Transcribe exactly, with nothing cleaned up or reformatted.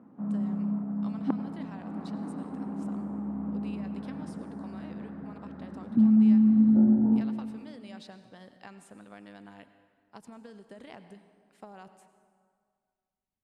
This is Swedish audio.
Om man hamnat i det här att man känner sig väldigt ensam, och det, det kan vara svårt att komma ur. Om man har varit där ett tag, då kan det, i alla fall för mig när jag har känt mig ensam eller vad det nu än är, att man blir lite rädd för att